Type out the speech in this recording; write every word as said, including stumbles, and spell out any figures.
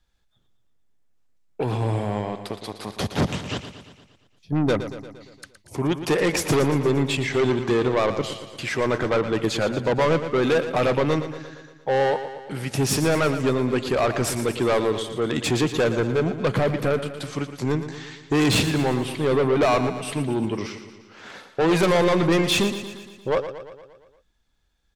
Oo, tut, tut, tut, tut, tut. Şimdi Fruity Extra'nın benim için şöyle bir değeri vardır ki şu ana kadar bile geçerli. Babam hep böyle arabanın o vitesini hemen yanındaki, arkasındaki daha doğrusu böyle içecek yerlerinde mutlaka bir tane Tutti Frutti'nin ya yeşil limonlusunu ya da böyle armutlusunu bulundurur. O yüzden o anlamda benim için